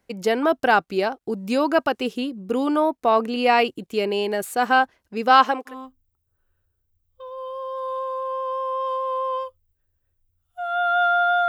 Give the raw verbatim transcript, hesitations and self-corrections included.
जन्म प्राप्य, उद्योगपतिः ब्रूनो पाग्लियाई इत्यनेन सह विवाहं कृतवान्।